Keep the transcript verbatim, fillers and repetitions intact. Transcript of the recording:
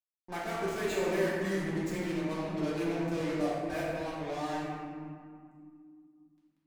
My conversation with Eric Hughes will continue in a moment, but I do want to tell you about that along the line.